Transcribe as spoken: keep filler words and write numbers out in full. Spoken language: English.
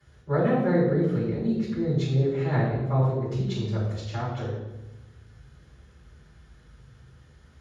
Write out very briefly any experience you may have had involving the teachings of this chapter.